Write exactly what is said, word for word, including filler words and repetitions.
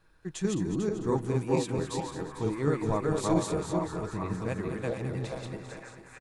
Two drove them eastwards, with Iroquois pursuers with an inveterate enmity.